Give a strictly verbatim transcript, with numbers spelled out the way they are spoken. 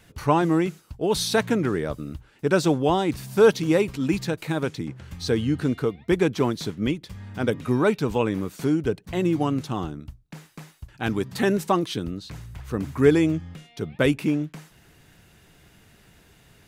primary or secondary oven. It has a wide thirty-eight litre cavity, so you can cook bigger joints of meat and a greater volume of food at any one time. And with ten functions, from grilling to baking